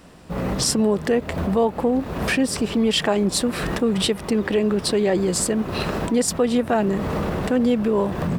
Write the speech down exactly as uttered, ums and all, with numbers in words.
Smutek wokół wszystkich mieszkańców, tu gdzie w tym kręgu, co ja jestem, niespodziewane. To nie było